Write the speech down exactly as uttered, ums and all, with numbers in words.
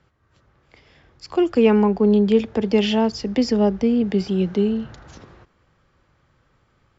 сколько я могу недель продержаться без воды без еды